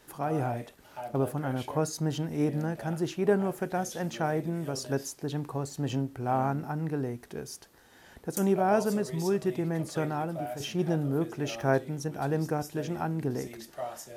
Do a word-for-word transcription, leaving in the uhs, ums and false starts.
Freiheit. Aber von einer kosmischen Ebene kann sich jeder nur für das entscheiden, was letztlich im kosmischen Plan angelegt ist. Das Universum ist multidimensional und die verschiedenen Möglichkeiten sind alle im Göttlichen angelegt.